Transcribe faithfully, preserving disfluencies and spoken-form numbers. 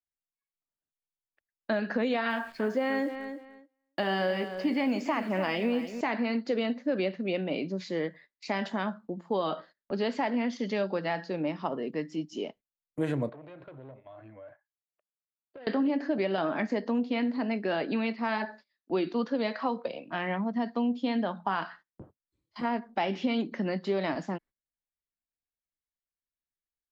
嗯，可以啊。首先，呃，推荐你夏天来，因为夏天这边特别特别美，就是山川湖泊。我觉得夏天是这个国家最美好的一个季节。为什么冬天特别冷吗？因为对，冬天特别冷，而且冬天它那个，因为它纬度特别靠北嘛，然后它冬天的话，它白天可能只有两三